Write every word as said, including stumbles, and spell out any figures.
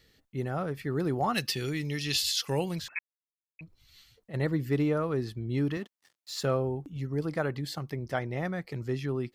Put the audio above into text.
you know, if you really wanted to, and you're just scrolling, and every video is muted. So you really got to do something dynamic and visually